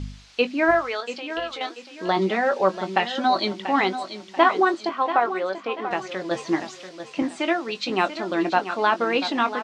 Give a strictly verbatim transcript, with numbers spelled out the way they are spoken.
If you're a real estate agent, lender, or professional in Torrance that wants to help our real estate investor listeners, consider reaching out to learn about collaboration opportunities.